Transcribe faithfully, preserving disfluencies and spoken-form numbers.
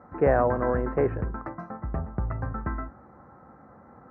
scale and orientation.